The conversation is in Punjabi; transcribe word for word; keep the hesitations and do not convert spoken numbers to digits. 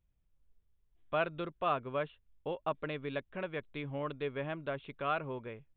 ਪਰ ਦੁਰਭਾਗਵੱਸ਼ ਉਹ ਆਪਣੇ ਵਿਲੱਖਣ ਵਿਅਕਤੀ ਹੋਣ ਦੇ ਵਹਿਮ ਦਾ ਸ਼ਿਕਾਰ ਹੋ ਗਏ.